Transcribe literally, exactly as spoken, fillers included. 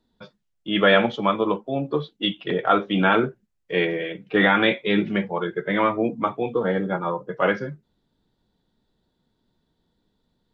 y vayamos sumando los puntos y que al final eh, que gane el mejor. El que tenga más, más puntos es el ganador. ¿Te parece?